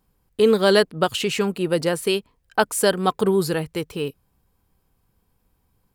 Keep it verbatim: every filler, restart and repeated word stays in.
ان غلط بخششوں کی وجہ سے اکثر مقروض رہتے تھے۔